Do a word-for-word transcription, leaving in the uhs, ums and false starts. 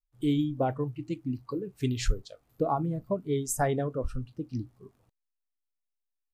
এই বাটনটিতে ক্লিক করলে ফিনিশ হয়ে যাবে। তো আমি এখন এই সাইন আউট অপশনটিতে ক্লিক করব।